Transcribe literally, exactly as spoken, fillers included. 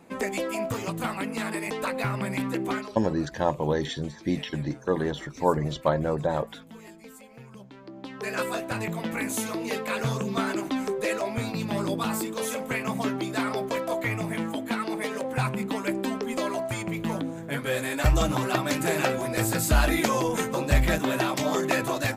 Some of these compilations featured the earliest recordings by No Doubt. Envenenándonos la mente en algo innecesario. Donde quedó el amor dentro de